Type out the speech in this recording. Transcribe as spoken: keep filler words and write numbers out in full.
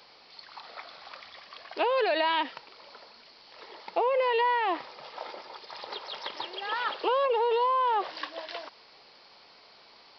Oh là là. Oh là là. Oh là là.